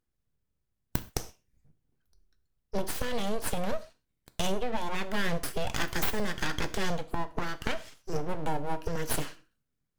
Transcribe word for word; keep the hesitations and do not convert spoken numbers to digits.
Ekifaananyi kino enjuba eraga nti akasana kaakatandika okwaka mu budde obw'okumakya.